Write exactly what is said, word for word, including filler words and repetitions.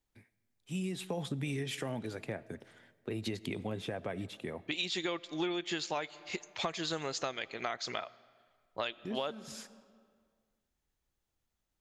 He is supposed to be as strong as a captain, but he just get one shot by Ichigo. But Ichigo literally just like hit, punches him in the stomach and knocks him out. Like this what? Is...